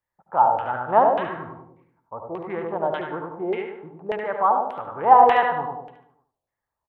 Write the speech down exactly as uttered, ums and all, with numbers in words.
काल रातल्यान असोसिएशनाचे बसकेक इतले तेंपान सगळे आयल्यात म्हूण.